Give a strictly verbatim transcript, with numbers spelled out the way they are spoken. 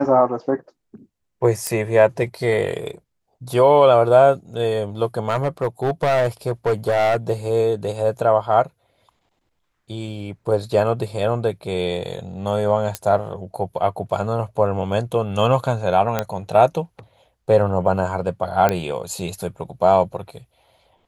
al respecto? Pues sí, fíjate que yo, la verdad, eh, lo que más me preocupa es que pues ya dejé, dejé de trabajar y pues ya nos dijeron de que no iban a estar ocup- ocupándonos por el momento. No nos cancelaron el contrato, pero nos van a dejar de pagar y yo sí estoy preocupado porque